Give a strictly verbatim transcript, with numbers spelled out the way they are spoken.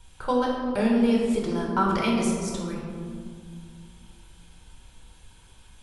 Call it Only a Fiddler after Andersen's story.